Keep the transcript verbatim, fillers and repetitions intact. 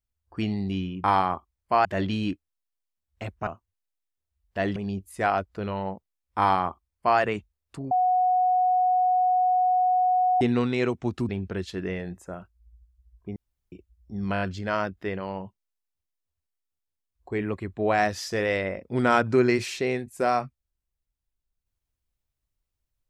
quindi a fare da lì è pa- da lì ho iniziato, no, a fare tutto che non ero potuto in precedenza. Quindi immaginate, no, quello che può essere un'adolescenza